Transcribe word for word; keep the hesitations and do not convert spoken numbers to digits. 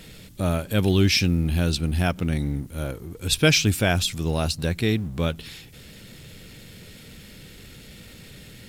uh, evolution has been happening uh, especially fast for the last decade, but